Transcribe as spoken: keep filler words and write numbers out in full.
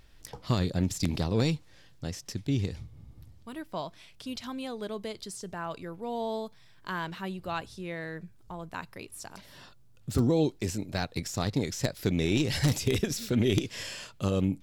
Hi, I'm Stephen Galloway. Nice to be here. Wonderful. Can you tell me a little bit just about your role, um, how you got here, all of that great stuff? The role isn't that exciting, except for me. It is for me. Um,